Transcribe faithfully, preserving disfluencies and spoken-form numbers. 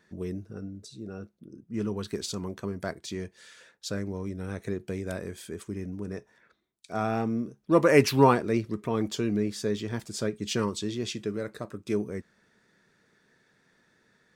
win, and you know you'll always get someone coming back to you saying, well, you know, how could it be that if if we didn't win it? Um, Robert Edge rightly replying to me says you have to take your chances. Yes, you do. We had a couple of gilt edge